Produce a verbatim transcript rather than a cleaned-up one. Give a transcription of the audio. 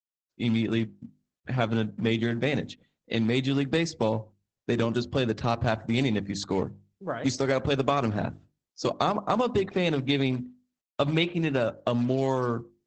immediately having a major advantage. In Major League Baseball, they don't just play the top half of the inning if you score. Right. You still got to play the bottom half. So I'm I'm a big fan of giving, of making it a, a more